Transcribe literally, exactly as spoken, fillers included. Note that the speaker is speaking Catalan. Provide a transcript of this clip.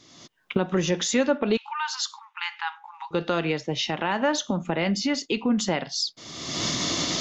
La projecció de pel·lícules es completa amb convocatòries de xerrades, conferències i concerts.